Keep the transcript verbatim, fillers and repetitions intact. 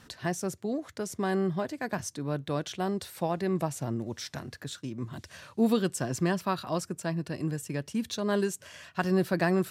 heißt das Buch, das mein heutiger Gast über Deutschland vor dem Wassernotstand geschrieben hat. Uwe Ritzer ist mehrfach ausgezeichneter Investigativjournalist, hat in den vergangenen